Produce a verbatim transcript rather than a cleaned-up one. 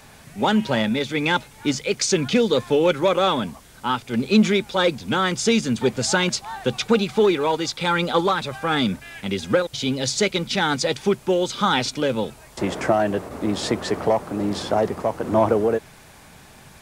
One player measuring up is ex-St Kilda forward Rod Owen. After an injury-plagued nine seasons with the Saints, the twenty-four-year-old is carrying a lighter frame and is relishing a second chance at football's highest level. He's trained at his six o'clock and he's eight o'clock at night or whatever.